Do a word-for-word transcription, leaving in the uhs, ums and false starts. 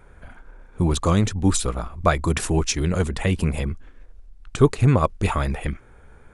who was going to Bussorah by good fortune overtaking him, took him up behind him,